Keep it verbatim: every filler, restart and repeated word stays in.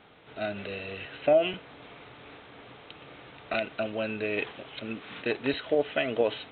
and the foam, and and when the, when the this whole thing goes